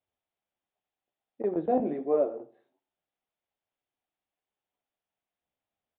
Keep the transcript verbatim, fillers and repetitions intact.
It was only words.